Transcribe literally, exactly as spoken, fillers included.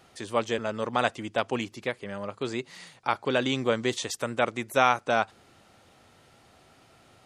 si svolge la normale attività politica, chiamiamola così, a quella lingua invece standardizzata